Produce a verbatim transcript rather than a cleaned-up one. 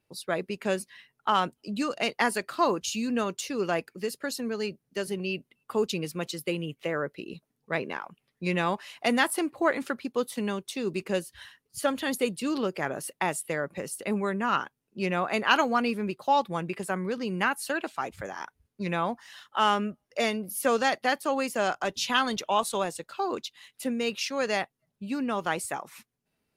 right? Because um, you, as a coach, you know, too, like this person really doesn't need coaching as much as they need therapy right now, you know, and that's important for people to know, too, because sometimes they do look at us as therapists and we're not, you know, and I don't want to even be called one because I'm really not certified for that, you know, um, and so that that's always a, a challenge also as a coach to make sure that you know thyself.